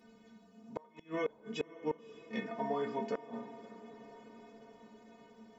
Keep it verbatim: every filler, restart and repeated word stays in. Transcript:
Bartley Road, Jaipur and Amoy Hotel